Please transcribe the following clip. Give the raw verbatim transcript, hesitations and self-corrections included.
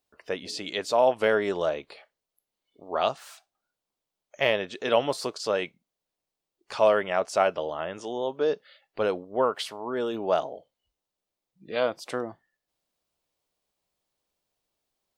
that you see, it's all very like rough, and it it almost looks like coloring outside the lines a little bit, but it works really well. Yeah, it's true.